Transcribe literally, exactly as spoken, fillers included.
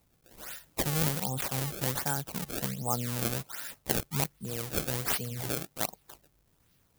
請問我想去沙田幸運路的乜嘢路線去搭